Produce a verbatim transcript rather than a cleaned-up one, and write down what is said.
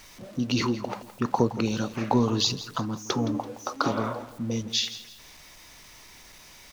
y'igihugu yo kongera ubworozi amatungo akaba menshi